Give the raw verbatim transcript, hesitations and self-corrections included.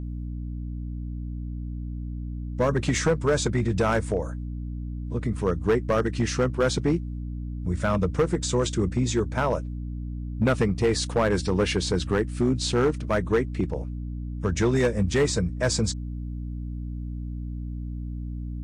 Barbecue shrimp recipe to die for. Looking for a great barbecue shrimp recipe? We found the perfect source to appease your palate. Nothing tastes quite as delicious as great food served by great people. For Julia and Jason, Essence